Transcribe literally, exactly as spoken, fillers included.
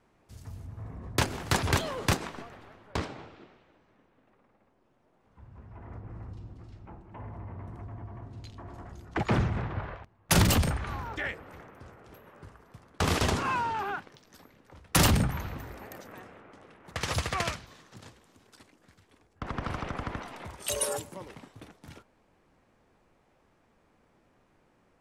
Coming.